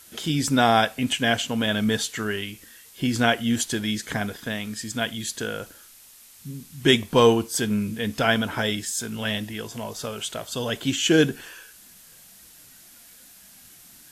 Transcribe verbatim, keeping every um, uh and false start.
he's not International Man of Mystery. He's not used to these kind of things. He's not used to big boats and, and diamond heists and land deals and all this other stuff. So, like, he should